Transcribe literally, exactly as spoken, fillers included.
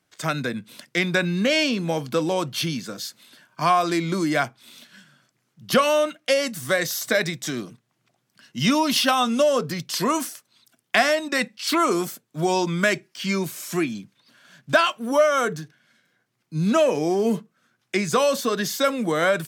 standing. In the name of the Lord Jesus. Hallelujah. John eight verse thirty-two. You shall know the truth, and the truth will make you free. That word know is also the same word